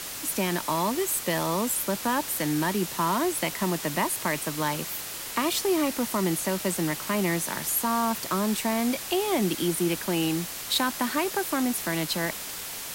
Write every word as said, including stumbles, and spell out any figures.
Stand all the spills, slip-ups, and muddy paws that come with the best parts of life. Ashley high-performance sofas and recliners are soft, on-trend, and easy to clean. Shop the high-performance furniture